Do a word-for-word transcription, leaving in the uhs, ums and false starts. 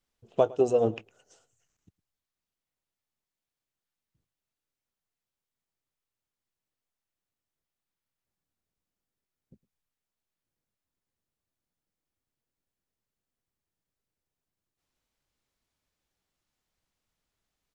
baktığın zaman.